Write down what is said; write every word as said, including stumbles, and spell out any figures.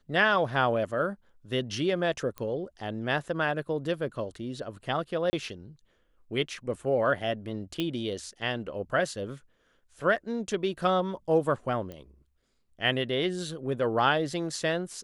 Now, however, the geometrical and mathematical difficulties of calculation, which before had been tedious and oppressive, threatened to become overwhelming, and it is with a rising sense